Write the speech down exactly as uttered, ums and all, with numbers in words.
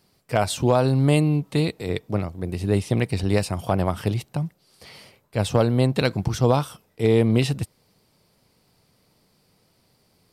casualmente, eh, bueno, veintisiete de diciembre, que es el día de San Juan Evangelista, casualmente la compuso Bach en mil setecientos